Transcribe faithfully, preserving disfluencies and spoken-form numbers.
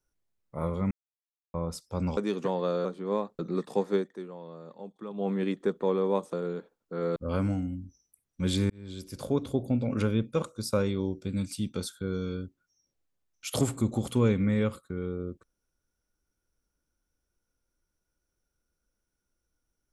Ah vraiment, ah, c'est pas normal. C'est-à-dire, genre, euh, tu vois, le trophée était genre euh, amplement mérité par le Barça. euh, Vraiment. Mais j'ai- j'étais trop, trop content. J'avais peur que ça aille au penalty parce que je trouve que Courtois est meilleur que,